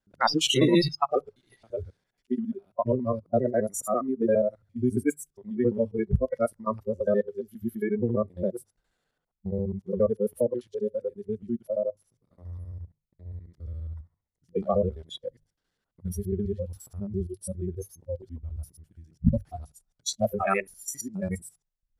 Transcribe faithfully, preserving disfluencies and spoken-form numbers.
Das steht, aber das haben wir diese Sitzung, die wir auch den Podcast gemacht haben, dass er wie viele den Monat ist. Und wir haben das vorgestellt, dass er die Lüge hat. Und ich habe das gestellt. Und das will ich auch sagen, wir sozusagen die letzten Wochen überlassen für diesen Podcast. Staffel eins, Season eins.